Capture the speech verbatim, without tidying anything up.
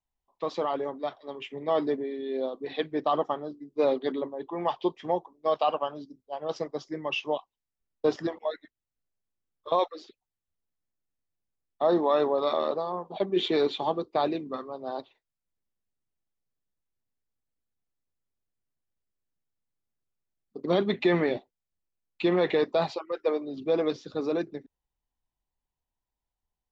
اقتصر عليهم. لا، انا مش من النوع اللي بي... بيحب يتعرف على ناس جديده غير لما يكون محطوط في موقف ان هو يتعرف على ناس جديده، يعني مثلا تسليم مشروع، تسليم واجب. اه بس. ايوه ايوه، لا انا ما بحبش صحاب التعليم بامانه يعني. كنت بحب الكيمياء. الكيمياء كانت احسن ماده بالنسبه لي، بس خذلتني.